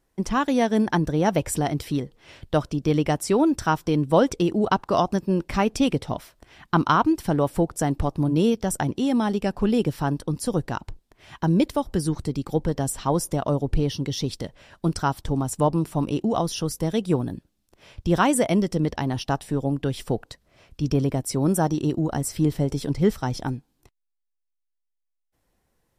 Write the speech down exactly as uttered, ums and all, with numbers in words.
Parlamentarierin Andrea Wechsler entfiel. Doch die Delegation traf den Volt-E U-Abgeordneten Kai Tegethoff. Am Abend verlor Vogt sein Portemonnaie, das ein ehemaliger Kollege fand und zurückgab. Am Mittwoch besuchte die Gruppe das Haus der europäischen Geschichte und traf Thomas Wobben vom E U-Ausschuss der Regionen. Die Reise endete mit einer Stadtführung durch Vogt. Die Delegation sah die E U als vielfältig und hilfreich an.